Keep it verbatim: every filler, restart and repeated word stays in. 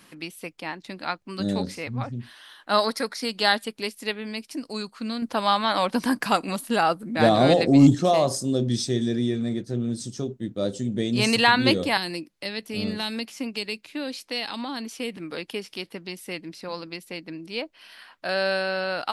bilsek yani. Çünkü aklımda çok Evet. şey var. E, O çok şeyi gerçekleştirebilmek için uykunun tamamen ortadan kalkması lazım. Ya Yani ama öyle bir uyku şey. aslında bir şeyleri yerine getirmemiz için çok büyük bir çünkü beyni Yenilenmek sıfırlıyor. yani. Evet, Evet. yenilenmek için gerekiyor işte, ama hani şeydim böyle, keşke yetebilseydim, şey olabilseydim diye. Ee,